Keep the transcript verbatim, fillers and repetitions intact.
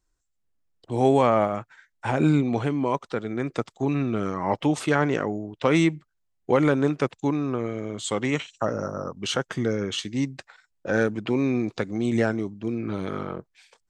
وهو هل مهم أكتر إن أنت تكون عطوف يعني أو طيب، ولا إن أنت تكون صريح آه، بشكل شديد، آه، بدون تجميل يعني، وبدون